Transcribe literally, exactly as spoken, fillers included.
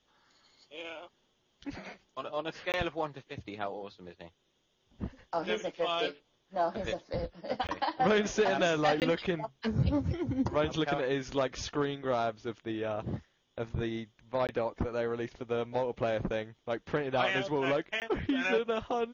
Yeah. on, on a scale of one to fifty, how awesome is he? Oh, he's a fifty. No, he's a fifty. Okay. Ryan's sitting there, like, looking... Ryan's looking at his, like, screen grabs of the, uh, of the Vidoc that they released for the multiplayer thing. Like, printed out on his wall, like, he's in a hundred.